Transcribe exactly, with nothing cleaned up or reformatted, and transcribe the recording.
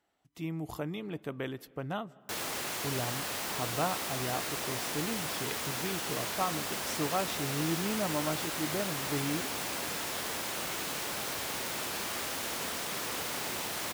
תהיו מוכנים לקבל את פניו. אולם הבא היה אותו סלים שהביא איתו הפעם את הבשורה שהעניינה ממש את ליבנו, והיא